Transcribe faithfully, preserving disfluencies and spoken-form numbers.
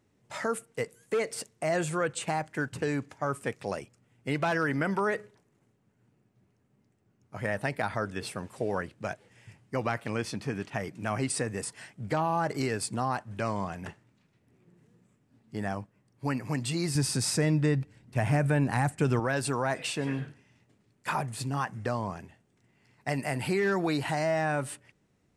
Perf- it fits Ezra chapter two perfectly. Anybody remember it? Okay, I think I heard this from Corey, but go back and listen to the tape. No, he said this, God is not done. You know, when, when Jesus ascended to heaven after the resurrection, God's not done. And, and here we have